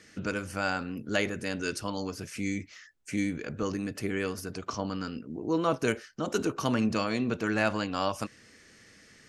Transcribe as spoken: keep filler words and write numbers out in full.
a bit of um, light at the end of the tunnel with a few few building materials that are coming, and well, not they're not that they're coming down, but they're leveling off. And